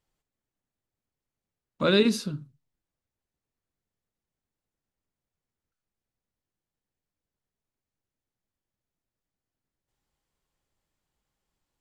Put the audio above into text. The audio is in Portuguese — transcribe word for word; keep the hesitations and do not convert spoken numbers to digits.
Olha isso.